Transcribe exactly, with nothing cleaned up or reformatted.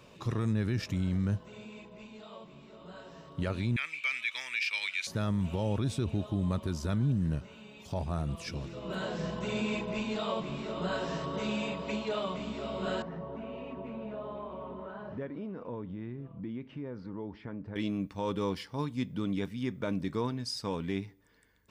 کر نوشتیم یقیناً بندگان شایستم وارث حکومت زمین خواهند شد. در این آیه به یکی از روشن‌ترین پاداش‌های دنیوی بندگان صالح